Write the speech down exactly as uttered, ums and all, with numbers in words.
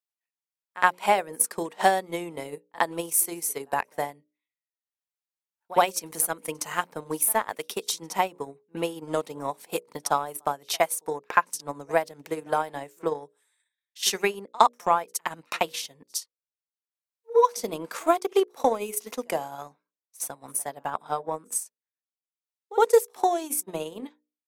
Our parents called her Nunu and me Susu back then. Waiting for something to happen, we sat at the kitchen table, me nodding off, hypnotised by the chessboard pattern on the red and blue lino floor, Shireen upright and patient. "What an incredibly poised little girl," someone said about her once. "What does poised mean?"